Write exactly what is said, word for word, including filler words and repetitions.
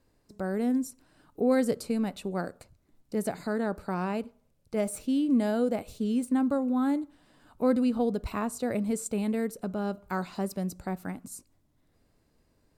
burdens, or is it too much work? Does it hurt our pride? Does he know that he's number one? Or do we hold the pastor and his standards above our husband's preference?